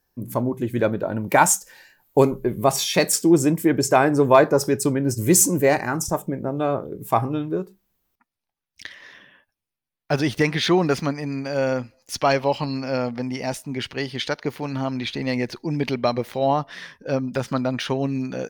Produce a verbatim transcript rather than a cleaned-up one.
vermutlich wieder mit einem Gast. Und was schätzt du, sind wir bis dahin so weit, dass wir zumindest wissen, wer ernsthaft miteinander verhandeln wird? Also ich denke schon, dass man in äh, zwei Wochen, äh, wenn die ersten Gespräche stattgefunden haben, die stehen ja jetzt unmittelbar bevor, ähm, dass man dann schon äh,